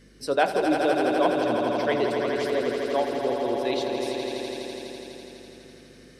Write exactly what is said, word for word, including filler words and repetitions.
So that's what we've done with the dolphin channel. We've trained it to understand the dolphin vocalizations.